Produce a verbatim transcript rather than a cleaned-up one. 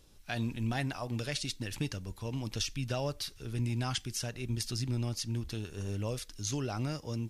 einen in meinen Augen berechtigten Elfmeter bekommen und das Spiel dauert, wenn die Nachspielzeit eben bis zur siebenundneunzigsten Minute äh, läuft, so lange und